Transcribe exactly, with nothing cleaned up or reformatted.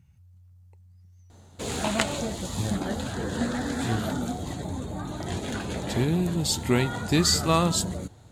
To illustrate this last